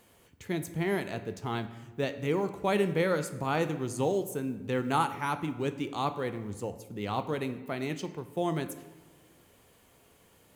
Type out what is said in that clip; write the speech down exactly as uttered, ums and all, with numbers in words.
transparent at the time that they were quite embarrassed by the results and they're not happy with the operating results. For the operating financial performance,